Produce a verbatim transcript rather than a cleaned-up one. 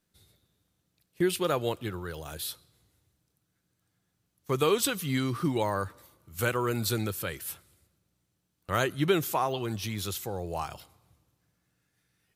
Here's what I want you to realize. For those of you who are veterans in the faith, all right, you've been following Jesus for a while.